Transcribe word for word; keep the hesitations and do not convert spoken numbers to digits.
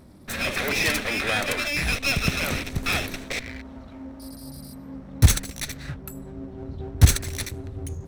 Push him and grab him.